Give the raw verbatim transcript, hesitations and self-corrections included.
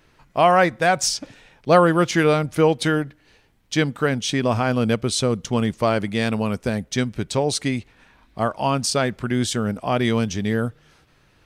All right, that's Larry Richert Unfiltered. Jim Krenn, Sheila Hyland, episode twenty-five. Again, I want to thank Jim Patulski, our on-site producer and audio engineer.